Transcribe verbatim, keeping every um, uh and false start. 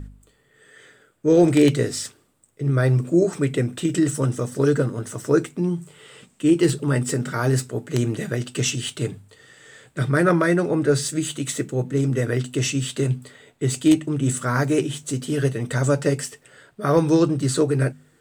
Worum geht es? In meinem Buch mit dem Titel Von Verfolgern und Verfolgten geht es um ein zentrales Problem der Weltgeschichte. Nach meiner Meinung um das wichtigste Problem der Weltgeschichte. Es geht um die Frage, ich zitiere den Covertext, warum wurden die sogenannten